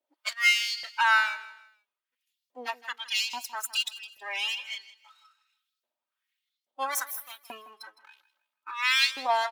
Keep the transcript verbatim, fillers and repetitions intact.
And then, um, next couple days was D twenty-three, and it was a fucking delight. I love